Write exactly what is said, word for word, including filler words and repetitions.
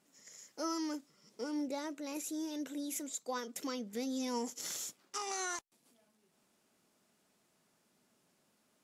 Um, um, God bless you, and please subscribe to my video.